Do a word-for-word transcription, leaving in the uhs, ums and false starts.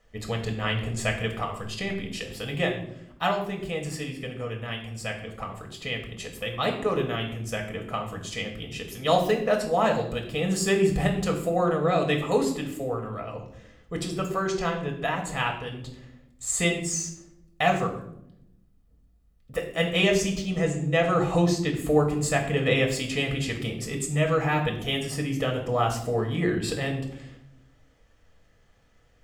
It's went to nine consecutive conference championships. And again, I don't think Kansas City's going to go to nine consecutive conference championships. They might go to nine consecutive conference championships. And y'all think that's wild, but Kansas City's been to four in a row. They've hosted four in a row, which is the first time that that's happened since ever. An A F C team has never hosted four consecutive A F C championship games. It's never happened. Kansas City's done it the last four years. And